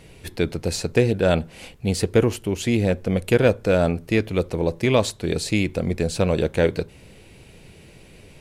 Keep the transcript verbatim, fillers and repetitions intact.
yhteyttä tässä tehdään, niin se perustuu siihen, että me kerätään tietyllä tavalla tilastoja siitä, miten sanoja käytetään.